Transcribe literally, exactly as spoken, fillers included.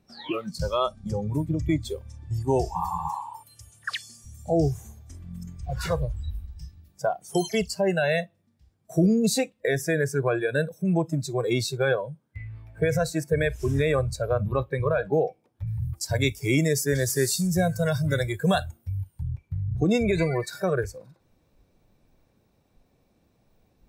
연차가 영으로 기록돼 있죠. 이거 와. 어우, 아찔하다. 자, 소피 차이나의 공식 에스엔에스를 관리하는 홍보팀 직원 A씨가요. 회사 시스템에 본인의 연차가 누락된 걸 알고 자기 개인 에스엔에스에 신세 한탄을 한다는 게 그만 본인 계정으로 착각을 해서